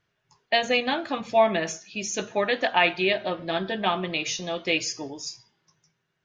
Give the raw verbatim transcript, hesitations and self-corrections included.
As a nonconformist, he supported the idea of non-denominational day schools.